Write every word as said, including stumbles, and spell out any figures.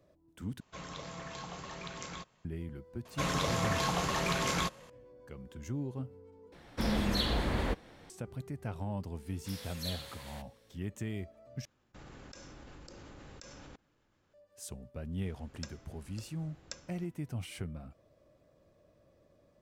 Tout les le petit comme toujours s'apprêtait à rendre visite à Mère Grand, qui était son panier rempli de provisions. Elle était en chemin.